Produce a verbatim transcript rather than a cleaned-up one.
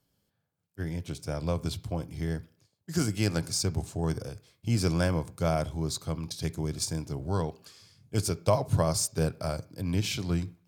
Very interesting. I love this point here because, again, like I said before, that he's a Lamb of God who has come to take away the sins of the world. It's a thought process that uh, initially